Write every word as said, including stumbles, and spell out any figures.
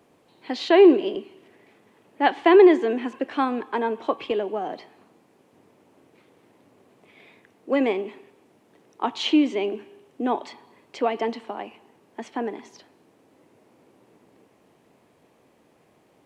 has shown me that feminism has become an unpopular word. Women are choosing not to identify as feminist.